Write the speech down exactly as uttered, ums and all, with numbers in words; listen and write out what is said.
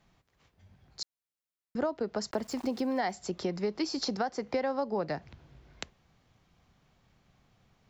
Европы по спортивной гимнастике две тысячи двадцать первого года.